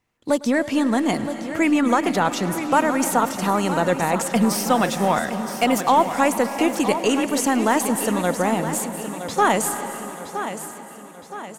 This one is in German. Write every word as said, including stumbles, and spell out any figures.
Like European linen, premium luggage options, buttery soft Italian leather bags, and so much more. And is all priced at fifty to eighty percent less than similar brands. Plus, plus, plus.